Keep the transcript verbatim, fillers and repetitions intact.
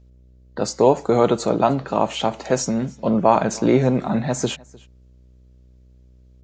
Das Dorf gehörte zur Landgrafschaft Hessen und war als Lehen an hess.